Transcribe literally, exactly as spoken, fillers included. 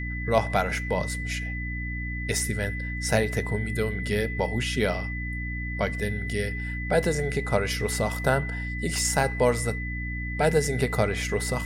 راه براش باز میشه. استیون سری تکون میده و میگه باهوشیا. باگدن میگه بعد از اینکه کارش رو ساختم یک صد بار زد بعد از اینکه کارش رو ساختم